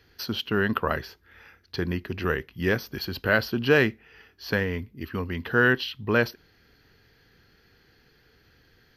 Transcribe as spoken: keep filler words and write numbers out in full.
sister in Christ, Tanika Drake. Yes, this is Pastor Jay saying, if you want to be encouraged, blessed,